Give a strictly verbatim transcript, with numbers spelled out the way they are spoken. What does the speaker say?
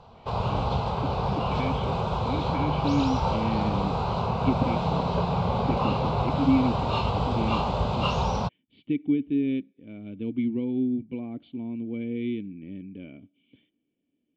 Stick with it. Uh, there'll be roadblocks along the way, and and uh,